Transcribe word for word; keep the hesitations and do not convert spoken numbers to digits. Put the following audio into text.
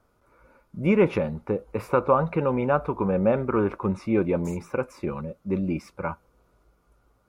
Di recente è stato anche nominato come membro del consiglio di amministrazione dell'Ispra.